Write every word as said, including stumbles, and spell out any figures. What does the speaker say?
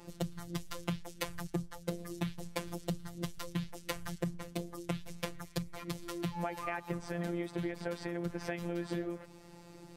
Mike Atkinson, who used to be associated with the Saint Louis Zoo.